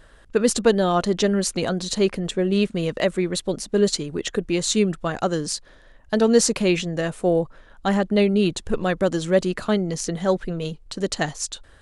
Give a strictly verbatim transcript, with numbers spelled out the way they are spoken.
But Mister Bernard had generously undertaken to relieve me of every responsibility which could be assumed by others, and on this occasion, therefore, I had no need to put my brother's ready kindness in helping me to the test.